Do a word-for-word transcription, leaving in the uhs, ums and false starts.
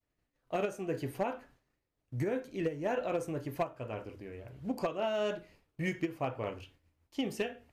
arasındaki fark gök ile yer arasındaki fark kadardır diyor yani. Bu kadar büyük bir fark vardır. Kimse